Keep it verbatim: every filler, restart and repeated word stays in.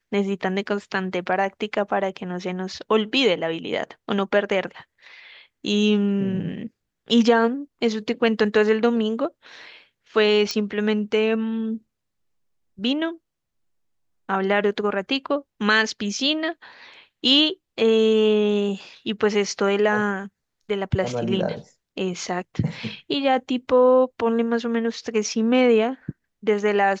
Necesitan de constante práctica para que no se nos olvide la habilidad o no perderla. Y, Sí. mm, y ya, eso te cuento. Entonces el domingo fue simplemente mm, vino a hablar otro ratico, más piscina y, eh, y pues esto de Más la, de la plastilina. manualidades. Exacto. Y ya tipo, ponle más o menos tres y media, desde las